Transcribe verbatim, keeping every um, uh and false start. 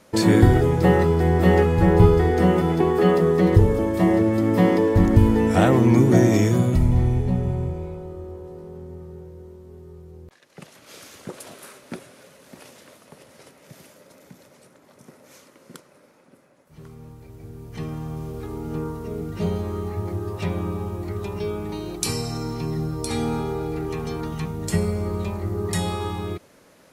Two. I will move with you.